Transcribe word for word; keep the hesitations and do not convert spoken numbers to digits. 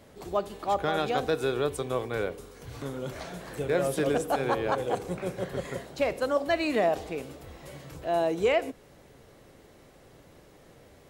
ուղղակի կատարյալ։ Ինչքան աշխատեց ձեր վրա ծնողները։ Եվ ստիլիստները իհարկե։ Չէ, ծնողները իր հերթին։ Եվ